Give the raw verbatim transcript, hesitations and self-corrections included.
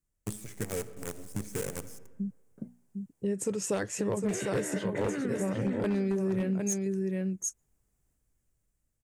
lustig gehalten, also ist nicht sehr ernst. Jetzt, wo du sagst, ich habe auch ganz fleißig auch ausgelesen, Anime-Serien, Anime-Serien.